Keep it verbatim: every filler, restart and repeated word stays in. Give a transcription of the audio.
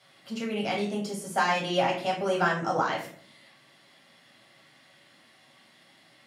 contributing anything to society. I can't believe I'm alive.